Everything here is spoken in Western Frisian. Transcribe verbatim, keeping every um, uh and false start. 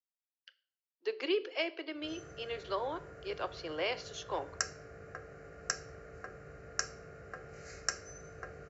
De grypepidemy yn ús lân giet op syn lêste skonk.